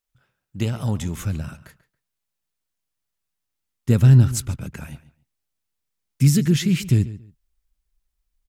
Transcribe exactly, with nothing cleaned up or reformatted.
Der Audioverlag. Der Weihnachtspapagei. Diese Geschichte,